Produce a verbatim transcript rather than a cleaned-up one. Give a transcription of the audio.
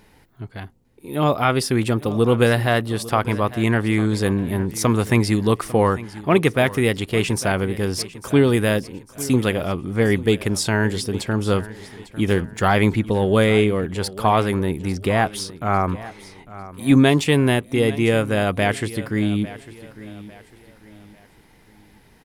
Okay. You know, obviously we jumped a little bit ahead just talking about the interviews and, and some of the things you look for. I want to get back to the education side of it because clearly that seems like a, a very big concern just in terms of either driving people away or just causing the, these gaps. Um, you mentioned that the idea of the bachelor's degree